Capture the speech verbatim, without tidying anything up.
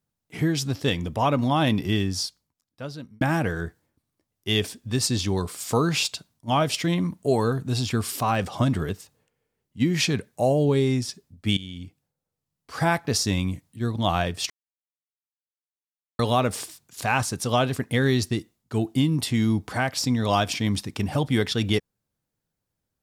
here's the thing. The bottom line is, it doesn't matter if this is your first live stream or this is your five hundredth, you should always be practicing your live stream. There are a lot of facets, a lot of different areas that go into practicing your live streams that can help you actually get